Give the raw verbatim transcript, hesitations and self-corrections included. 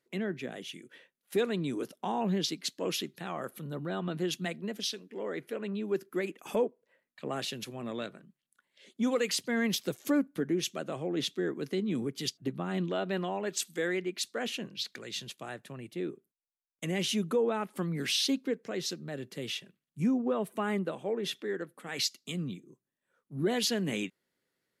energize you, filling you with all his explosive power from the realm of his magnificent glory, filling you with great hope, Colossians one eleven. You will experience the fruit produced by the Holy Spirit within you, which is divine love in all its varied expressions, Galatians five twenty-two. And as you go out from your secret place of meditation, you will find the Holy Spirit of Christ in you resonate